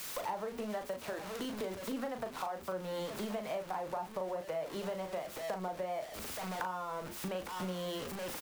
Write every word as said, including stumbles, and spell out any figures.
everything that the church teaches, even if it's hard for me, even if I wrestle with it, even if it, some of it um, makes me